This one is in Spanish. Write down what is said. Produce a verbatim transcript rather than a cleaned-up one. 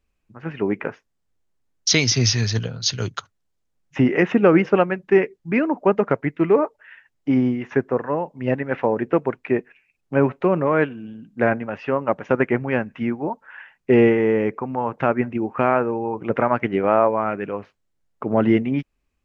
No sé si lo ubicas. Sí, sí, sí, sí lo, sí lo ubico. Sí, ese lo vi solamente, vi unos cuantos capítulos y se tornó mi anime favorito porque me gustó, ¿no? El, la animación, a pesar de que es muy antiguo, eh, cómo estaba bien dibujado, la trama que llevaba de los como alienígenas.